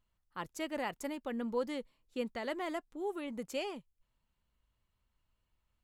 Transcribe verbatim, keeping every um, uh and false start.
அர்ச்சகர் அர்ச்சனை பண்ணும் போது என் தல மேல பூ விழுந்துச்சே.